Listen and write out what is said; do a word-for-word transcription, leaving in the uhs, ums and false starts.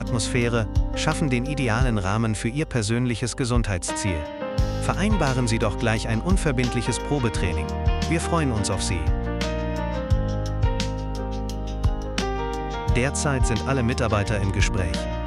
Atmosphäre schaffen den idealen Rahmen für Ihr persönliches Gesundheitsziel. Vereinbaren Sie doch gleich ein unverbindliches Probetraining. Wir freuen uns auf Sie. Derzeit sind alle Mitarbeiter im Gespräch.